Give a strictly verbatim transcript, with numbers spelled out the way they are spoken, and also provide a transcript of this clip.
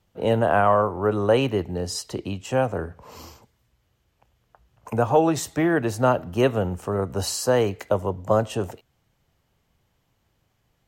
in our relatedness to each other. The Holy Spirit is not given for the sake of a bunch of